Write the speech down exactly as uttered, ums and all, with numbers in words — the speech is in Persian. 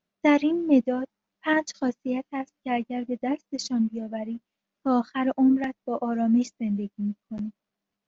در این مداد پنج خاصیت است که اگر به دستشان بیاوری تا آخر عمرت با آرامش زندگی میکنی.